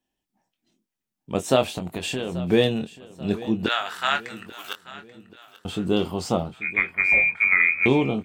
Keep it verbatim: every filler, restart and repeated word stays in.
מצב שאתה מקשר בין נקודה אחת לנקודה אחת, מה שדרך עושה.